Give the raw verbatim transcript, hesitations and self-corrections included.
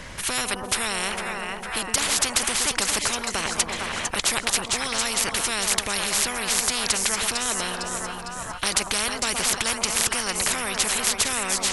Fervent prayer, he dashed into the thick of the combat, attracting all eyes at first by his sorry steed and rough armour, and again by the splendid skill and courage of his charge.